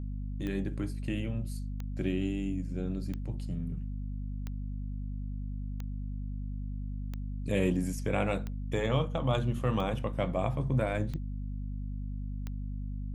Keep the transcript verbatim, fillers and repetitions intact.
E aí depois fiquei uns três anos e pouquinho. É, eles esperaram até eu acabar de me formar, tipo, acabar a faculdade.